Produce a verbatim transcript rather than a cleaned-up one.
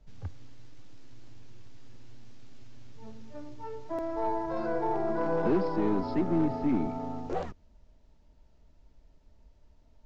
This is C B C.